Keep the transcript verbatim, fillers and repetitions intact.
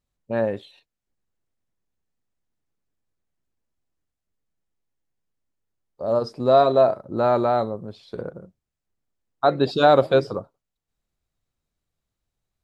ماشي. خلاص، لا لا لا لا، أنا مش. محدش يعرف يسرح.